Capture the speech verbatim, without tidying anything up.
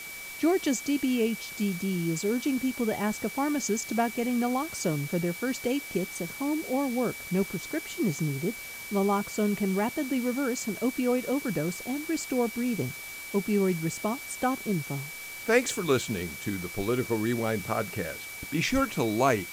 Georgia's D B H D D is urging people to ask a pharmacist about getting naloxone for their first aid kits at home or work. No prescription is needed. Naloxone can rapidly reverse an opioid overdose and restore breathing. opioid response dot info. Thanks for listening to the Political Rewind podcast. Be sure to like,